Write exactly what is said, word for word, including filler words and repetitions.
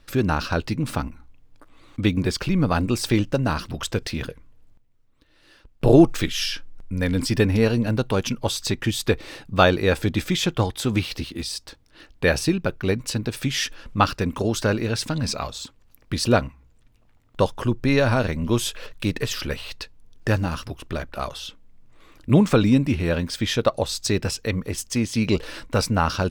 für nachhaltigen Fang. Wegen des Klimawandels fehlt der Nachwuchs der Tiere. Brotfisch nennen sie den Hering an der deutschen Ostseeküste, weil er für die Fischer dort so wichtig ist. Der silberglänzende Fisch macht den Großteil ihres Fanges aus. Bislang. Doch Clupea harengus geht es schlecht. Der Nachwuchs bleibt aus. Nun verlieren die Heringsfischer der Ostsee das M S C-Siegel, das nachhaltig